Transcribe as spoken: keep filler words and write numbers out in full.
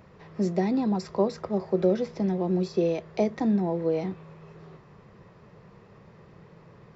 Здания Московского художественного музея – это новые.